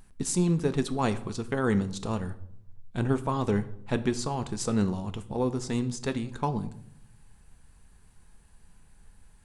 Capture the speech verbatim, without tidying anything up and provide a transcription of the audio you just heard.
It seemed that his wife was a ferryman's daughter, and her father had besought his son-in-law to follow the same steady calling.